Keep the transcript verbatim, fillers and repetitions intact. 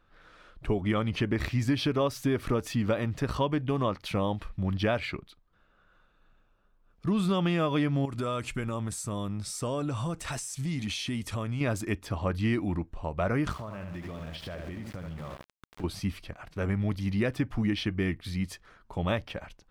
طغیانی که به خیزش راست افراطی و انتخاب دونالد ترامپ منجر شد. روزنامه آقای مورداک به نام سان سالها تصویر شیطانی از اتحادیه اروپا برای خوانندگانش در بریتانیا توصیف کرد و به مدیریت پویش برگزیت کمک کرد.